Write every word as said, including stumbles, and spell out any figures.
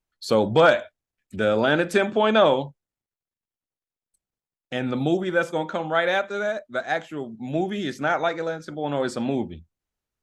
So, but the Atlanta ten point oh and the movie that's going to come right after that, the actual movie, it's not like Atlanta ten point oh, it's a movie.